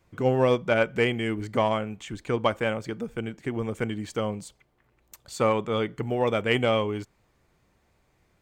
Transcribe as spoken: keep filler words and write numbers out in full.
Gamora that they knew was gone. She was killed by Thanos to get the Infinity, one of the Infinity Stones. So the Gamora that they know is